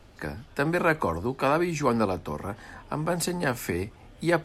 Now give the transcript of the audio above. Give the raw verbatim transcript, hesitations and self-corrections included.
També recordo que l'avi Joan de la Torre em va ensenyar a fer i a